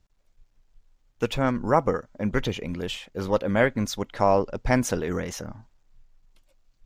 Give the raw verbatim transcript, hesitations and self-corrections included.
The term "rubber" in British English is what Americans would call a pencil eraser.